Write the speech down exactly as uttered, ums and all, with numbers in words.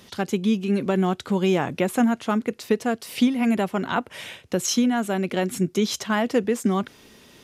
Strategie gegenüber Nordkorea. Gestern hat Trump getwittert, viel hänge davon ab, dass China seine Grenzen dicht halte, bis Nordkorea